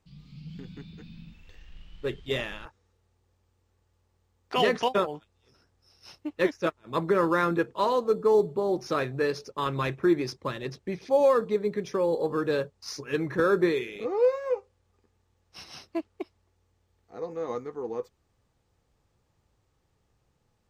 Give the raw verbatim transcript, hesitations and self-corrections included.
But yeah. Gold next bolt. Time, next time, I'm going to round up all the gold bolts I've missed on my previous planets before giving control over to Slim Kirby. I don't know. I've never let.